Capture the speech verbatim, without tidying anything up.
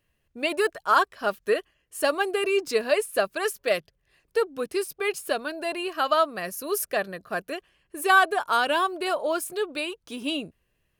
مےٚ دیت اکھ ہفتہٕ سمندری جہٲزی سفرس پیٹھ تہٕ بٕتھس پیٹھ سمندری ہوا محسوس کرنہٕ کھۄتہٕ زیادٕ آرام دہ اوس نہٕ بیٚیہ کِہنۍ۔